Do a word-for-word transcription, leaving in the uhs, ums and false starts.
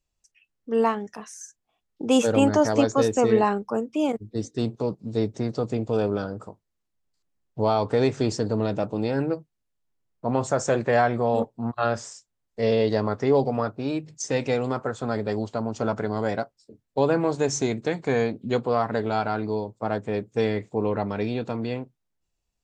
blancas. Pero me Distintos acabas de tipos de decir blanco, ¿entiendes? distinto, distinto tipo de blanco. Wow, qué difícil tú me la estás poniendo. Vamos a hacerte algo más eh, llamativo. Como a ti sé que eres una persona que te gusta mucho la primavera, podemos decirte que yo puedo arreglar algo para que te color amarillo también.